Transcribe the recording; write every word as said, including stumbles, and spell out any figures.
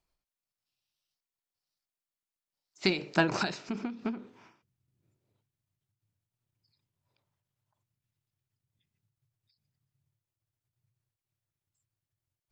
Sí, tal cual.